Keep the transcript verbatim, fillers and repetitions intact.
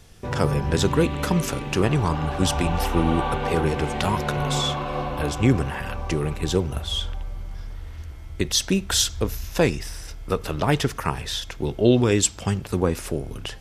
Poem is a great comfort to anyone who's been through a period of darkness, as Newman had during his illness. It speaks of faith that the light of Christ will always point the way forward,